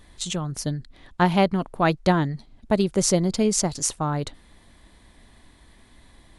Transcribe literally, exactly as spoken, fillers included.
Johnson. I had not quite done, but if the senator is satisfied.